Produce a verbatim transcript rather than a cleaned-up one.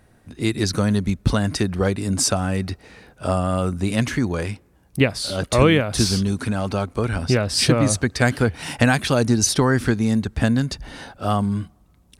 It is going to be planted right inside uh, the entryway. Yes. Uh, to, oh, yes. To the new Canal Dock Boathouse. Yes. Should uh, be spectacular. And actually, I did a story for The Independent um,